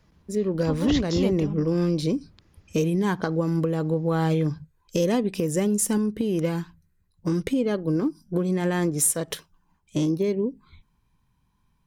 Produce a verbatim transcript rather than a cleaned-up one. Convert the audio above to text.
Nzirugavu nga nnene bulungi, erina akagwa mu bulago bwayo, erabika ezannyisa mupiira. Omupiira guno gulina langi ssatu: enjeru,